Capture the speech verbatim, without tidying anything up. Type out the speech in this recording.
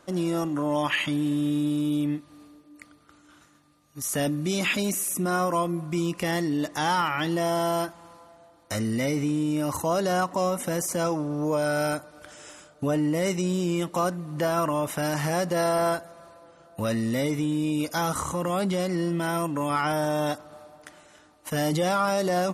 الرحيم سبح اسم ربك الأعلى الذي خلق فسوى والذي قدر فهدى والذي أخرج المرعى فجعله